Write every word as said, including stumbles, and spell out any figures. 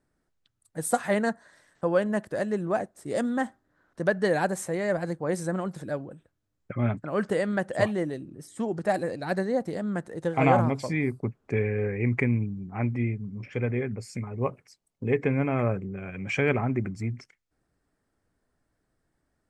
الصح هنا هو انك تقلل الوقت، يا اما تبدل العاده السيئه بعاده كويسه زي ما انا قلت في الاول. تمام. انا قلت يا اما صح. تقلل السوق بتاع العاده ديت، يا اما ت- انا عن تغيرها نفسي خالص. كنت آه، يمكن عندي المشكله ديت، بس مع الوقت لقيت ان انا المشاغل عندي بتزيد.